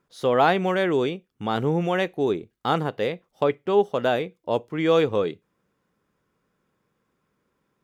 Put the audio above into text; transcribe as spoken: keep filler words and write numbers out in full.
চৰাই মৰে ৰৈ মানুহ মৰে কৈ আনহাতে সত্যও সদায় অপ্ৰিয়ই হয়